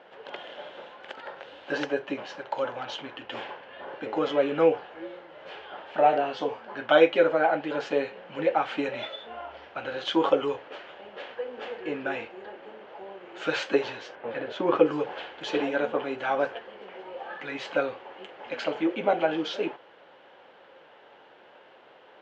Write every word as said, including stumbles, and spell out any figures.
This is the things that God wants me to do. Because why you know, Frada so, de baie keer van die auntie gesê, moenie afvee nie, want dit het so geloop in my first stages. En het so geloop, toe sê die Here vir my, David, bly stil, ek sal vir jou iemand laat jou sê.